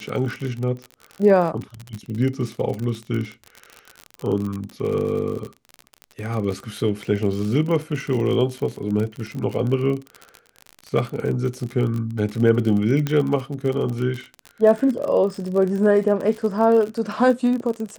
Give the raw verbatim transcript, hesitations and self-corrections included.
sich angeschlichen hat Ja. und explodiert ist, war auch lustig. Und äh, ja, aber es gibt ja vielleicht noch so Silberfische oder sonst was. Also man hätte bestimmt noch andere Sachen einsetzen können. Man hätte mehr mit dem Villagern machen können an sich. Ja, finde ich auch. So, die, die, sind, halt- die haben echt total, total viel Potenzial.